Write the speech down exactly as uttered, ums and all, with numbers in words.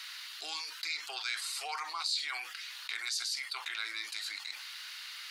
un tipo de formación que necesito que la identifiquen.